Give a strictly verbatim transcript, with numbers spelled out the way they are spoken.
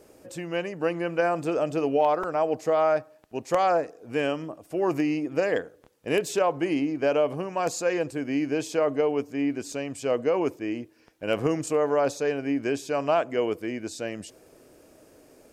too many, bring them down to unto the water, and I will try will try them for thee there. And it shall be that of whom I say unto thee, this shall go with thee, the same shall go with thee. And of whomsoever I say unto thee, this shall not go with thee, the same shall